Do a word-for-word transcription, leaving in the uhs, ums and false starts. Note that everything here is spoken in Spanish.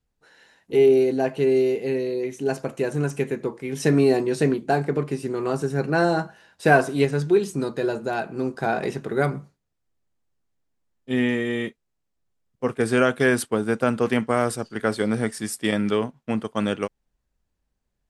eh, la que, eh, las partidas en las que te toque ir semidaño, semitanque, porque si no, no vas a hacer nada. O sea, y esas builds no te las da nunca ese programa. ¿Y por qué será que después de tanto tiempo las aplicaciones existiendo junto con el